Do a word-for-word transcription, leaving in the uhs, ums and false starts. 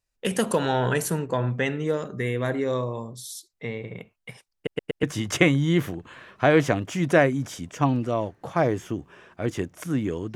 Esto es como, es un compendio de varios, eh, 几件衣服，还有想聚在一起创造快速而且自由的